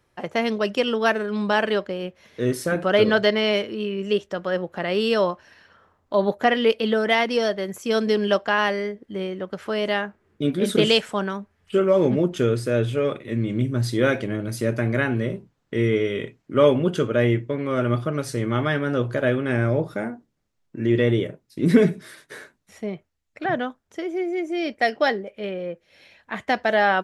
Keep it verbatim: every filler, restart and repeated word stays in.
Estás en cualquier lugar, en un barrio que, y por ahí no Exacto. tenés, y listo, podés buscar ahí, o, o buscar el, el horario de atención de un local, de lo que fuera, el Incluso yo, teléfono. yo lo hago mucho, o sea, yo en mi misma ciudad, que no es una ciudad tan grande, eh, lo hago mucho por ahí. Pongo, a lo mejor, no sé, mi mamá me manda a buscar alguna hoja, librería, ¿sí? Sí, claro, sí, sí, sí, sí, tal cual. Eh, hasta para